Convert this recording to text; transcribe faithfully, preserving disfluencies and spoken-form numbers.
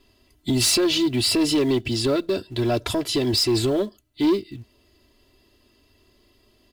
Il s'agit du seizième épisode de la trentième saison et